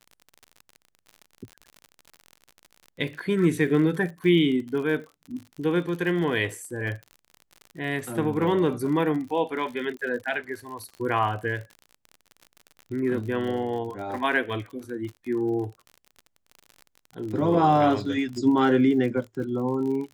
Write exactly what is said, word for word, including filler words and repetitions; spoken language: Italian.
E quindi secondo te qui dove, dove potremmo essere? Eh, stavo provando a Allora, zoomare un po', però ovviamente le targhe sono oscurate, quindi dobbiamo allora, trovare qualcosa di più. prova Allora, su zoomare lì nei cartelloni.